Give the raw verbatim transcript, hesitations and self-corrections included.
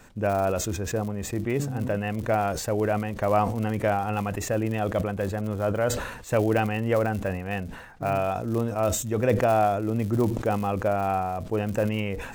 de l'Associació de Municipis. Mm-hmm. Entenem que segurament que va una mica en la mateixa línia del que plantegem nosaltres, segurament hi haurà enteniment. Uh, jo crec que l'únic grup que amb el que podem tenir